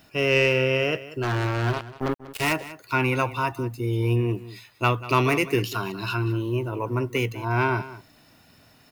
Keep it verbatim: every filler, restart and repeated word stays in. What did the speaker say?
เพชรนะมันแค่ครั้งนี้เราพลาดจริงๆเราเราไม่ได้ตื่นสายนะครั้งนี้แต่รถมันติดอ่ะ